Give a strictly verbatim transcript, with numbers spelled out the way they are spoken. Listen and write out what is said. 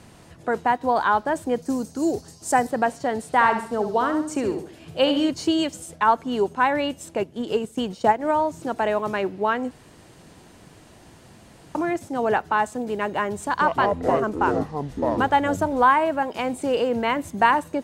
Perpetual Altas nga two two, San Sebastian Stags nga one two, A U Chiefs, L P U Pirates, kag E A C Generals nga pareho nga may one Commerce nga wala pasang dinagaan sa apat na hampang. Matanaw sang live ang N C A A Men's Basketball